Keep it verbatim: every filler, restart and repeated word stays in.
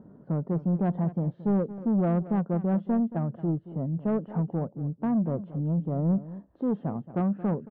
所最新调查显示，汽油价格飙升导致全州超过一半的成年人至少遭受